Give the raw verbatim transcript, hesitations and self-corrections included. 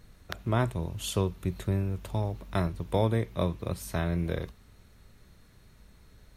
Metal sewed between the top and the body of the cylinder.